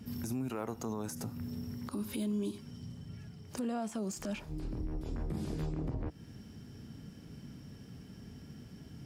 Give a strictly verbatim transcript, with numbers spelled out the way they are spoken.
Es muy raro todo esto. Confía en mí. Tú le vas a gustar.